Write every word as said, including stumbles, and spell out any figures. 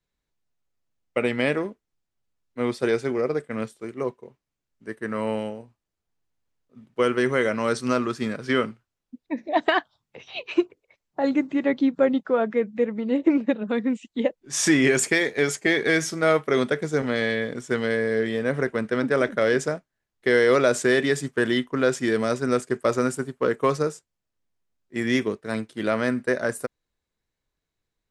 Primero, me gustaría asegurar de que no estoy loco, de que no vuelve y juega, no es una alucinación. Alguien tiene aquí pánico a que termine encerrado en un psiquiatra. Sí, es que es que es una pregunta que se me, se me viene frecuentemente a la cabeza, que veo las series y películas y demás en las que pasan este tipo de cosas y digo tranquilamente a esta